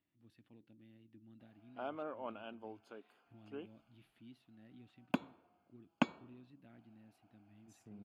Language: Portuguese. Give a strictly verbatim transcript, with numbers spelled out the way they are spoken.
Você falou também aí do mandarim. Hammer on anvil, take three. Difícil, né? E eu sempre tenho curiosidade, né? Assim também. Você Sim.